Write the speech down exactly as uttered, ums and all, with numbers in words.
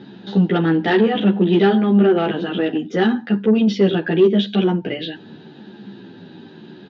complementària recollirà el nombre d'hores a realitzar que puguin ser requerides per l'empresa.